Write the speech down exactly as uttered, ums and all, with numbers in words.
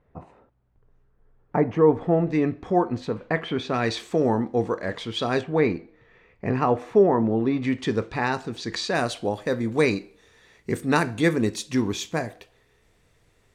I drove home the importance of exercise form over exercise weight, and how form will lead you to the path of success while heavy weight, if not given its due respect,